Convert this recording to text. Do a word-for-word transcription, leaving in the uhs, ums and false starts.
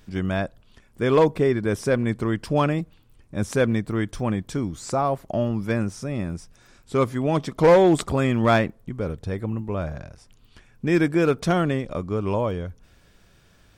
Met. They're located at seventy-three twenty and seventy-three twenty-two South on Vincennes. So if you want your clothes cleaned right, you better take them to Blast. Need a good attorney, a good lawyer?